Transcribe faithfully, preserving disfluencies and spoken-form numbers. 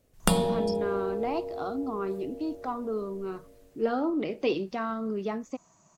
Hình uh, nét ở ngoài những cái con đường uh, lớn để tiện cho người dân xem.